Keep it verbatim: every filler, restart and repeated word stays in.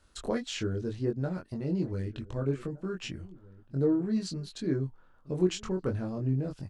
was quite sure that he had not in any way departed from virtue, and there were reasons, too, of which Torpenhow knew nothing.